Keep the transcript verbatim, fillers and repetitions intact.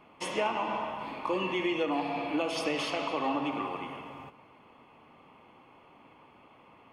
I cristiani condividono la stessa corona di gloria.